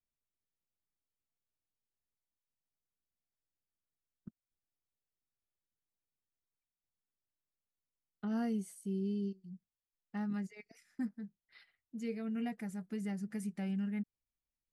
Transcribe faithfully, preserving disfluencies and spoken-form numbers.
Ay, sí. Además llega, llega uno a la casa, pues ya su casita bien organizada.